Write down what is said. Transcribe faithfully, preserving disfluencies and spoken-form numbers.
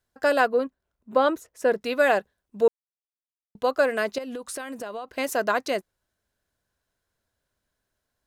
ताका लागून बम्प्स सर्ती वेळार बोटीच्या उपकरणांचें लुकसाण जावप हें सदांचेंच.